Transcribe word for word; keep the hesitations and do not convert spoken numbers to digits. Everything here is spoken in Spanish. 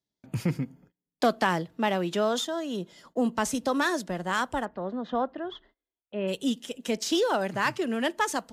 Total, maravilloso y un pasito más, ¿verdad? Para todos nosotros. Eh, y qué, qué chiva, ¿verdad? Que uno en el pasaporte